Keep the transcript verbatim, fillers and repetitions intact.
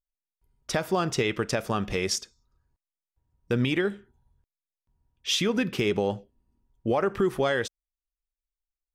Teflon tape or Teflon paste, the meter, shielded cable, waterproof wire,